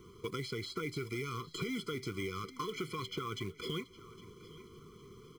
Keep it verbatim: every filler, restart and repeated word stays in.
what they say state-of-the-art, two state-of-the-art ultra-fast charging point